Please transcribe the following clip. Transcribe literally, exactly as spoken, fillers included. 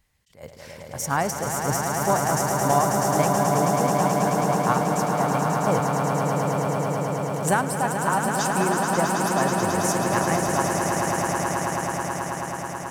Das heißt, es ist vorerst morgens länger hell, abends wieder länger hell. Samstagabend spielt der Fußball-Bundesliga Eintracht.